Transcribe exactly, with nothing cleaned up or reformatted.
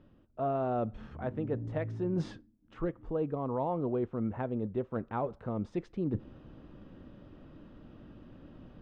Uh, I think a Texans trick play gone wrong away from having a different outcome. sixteen to